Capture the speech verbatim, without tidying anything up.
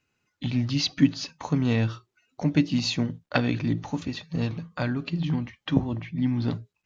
Il dispute sa première compétition avec les professionnels à l'occasion du Tour du Limousin.